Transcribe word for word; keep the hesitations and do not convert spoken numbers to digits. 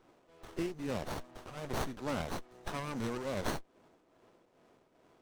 A B S, privacy glass, Power Mirror S.